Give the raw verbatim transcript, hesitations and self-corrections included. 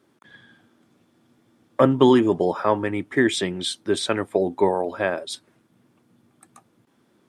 Unbelievable how many piercings this centerfold girl has.